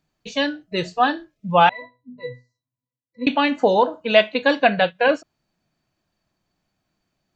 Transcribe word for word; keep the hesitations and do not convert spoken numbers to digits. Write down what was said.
This one, why this? three point four electrical conductors